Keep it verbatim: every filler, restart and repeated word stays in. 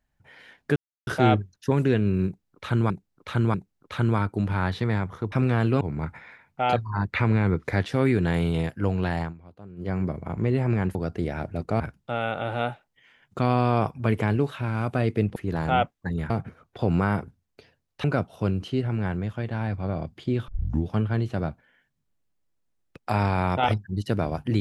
ก็คือครับช่วงเดือนธันวาธันวาธันวากุมภาใช่ไหมครับคือทำงานร่วมผมอะจะครับทำงานแบบ casual อยู่ในโรงแรมเพราะตอนนั้นยังแบบว่าไม่ได้ทำงานปกติอะครับแล้วก็อ่าอ่าฮะก็บริการลูกค้าไปเป็นฟรีแลนซ์อะไรครับเงี้ยก็ผมอะทำกับคนที่ทำงานไม่ค่อยได้เพราะแบบว่าพี่เขาดูค่อนข้างที่จะแบบอ่าพยายามครับที่จะแบบว่า